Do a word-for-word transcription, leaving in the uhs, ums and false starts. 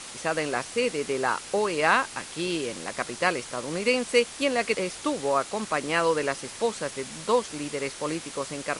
en la sede de la O E A, aquí en la capital estadounidense, y en la que estuvo acompañado de las esposas de dos líderes políticos encarcelados.